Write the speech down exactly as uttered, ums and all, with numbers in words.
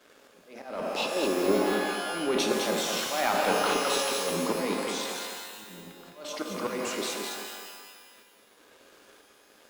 They had a pole on which they had strapped a cluster of grapes. The cluster of grapes was